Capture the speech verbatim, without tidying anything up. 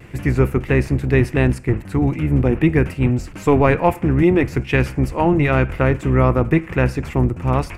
deserve a place in today's landscape too, even by bigger teams. So while often remake suggestions only are applied to rather big classics from the past,